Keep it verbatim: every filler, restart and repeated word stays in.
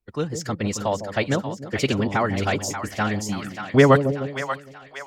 His company is called Kite Mill. They're taking wind power to new heights. He's the founder and C E O. We are working.